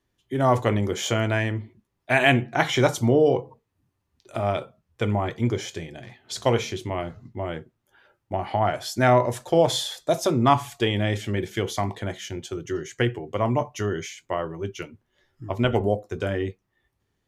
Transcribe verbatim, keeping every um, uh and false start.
you know, I've got an English surname, and, and actually that's more uh, than my English D N A. Scottish is my my my highest. Now, of course, that's enough D N A for me to feel some connection to the Jewish people, but I'm not Jewish by religion. Mm-hmm. I've never walked the day